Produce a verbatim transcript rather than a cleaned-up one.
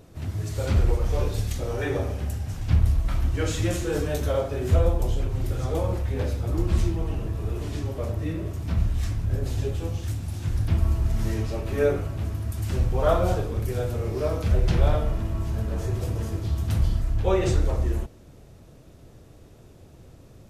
Estar entre los mejores, estar arriba. Yo siempre me he caracterizado por ser un entrenador que hasta el último minuto del último partido, eh, muchachos, de cualquier temporada, de cualquier año regular, hay que dar el doscientos por ciento. Hoy es el partido.